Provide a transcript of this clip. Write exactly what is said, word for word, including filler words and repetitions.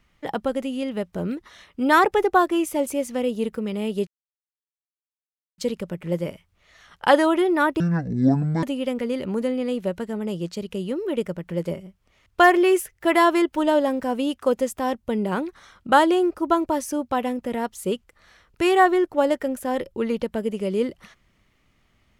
அப்பகுதியில் வெப்பம் நாற்பது பாகை செல்சியஸ் வரை இருக்கும் என எச்சரிக்கப்பட்டுள்ளது. அதோடு நாட்டின் ஒன்பது இடங்களில் முதல்நிலை வெப்பகவன எச்சரிக்கையும் விடுக்கப்பட்டுள்ளது. பர்லிஸ், கடாவில், புலாவ் லங்காவி, கோத்தஸ்தார், பண்டாங், பாலேங், குபாங் பாசு, படாங் தராப், சிக், பேராவில், குவாலகங்சார் உள்ளிட்ட பகுதிகளில்